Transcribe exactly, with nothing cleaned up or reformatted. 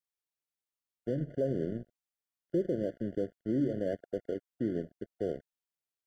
When playing, children often get free and access or experience support.